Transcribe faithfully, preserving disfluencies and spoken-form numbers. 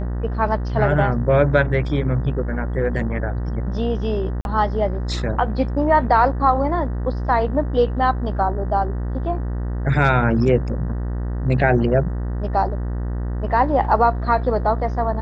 कि खाना अच्छा हाँ लग रहा हाँ, है। बहुत बार देखिए मम्मी को बनाते हुए धनिया डालती है। जी जी। हाँ जी हाँ जी। अच्छा। अब जितनी भी आप दाल खाओगे ना, उस साइड में प्लेट में आप निकालो दाल, ठीक है। हाँ ये तो निकाल लिया अब। निकालो। निकाल लिया, अब आप खा के बताओ कैसा बना।